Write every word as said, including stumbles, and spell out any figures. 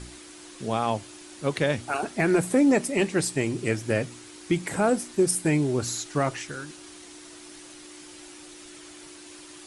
Wow. Okay. Uh, and the thing that's interesting is that because this thing was structured,